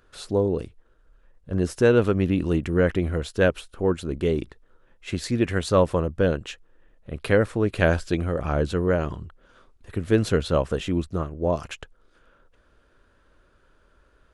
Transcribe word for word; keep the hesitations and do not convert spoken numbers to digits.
slowly, and instead of immediately directing her steps towards the gate, she seated herself on a bench, and carefully casting her eyes around, to convince herself that she was not watched.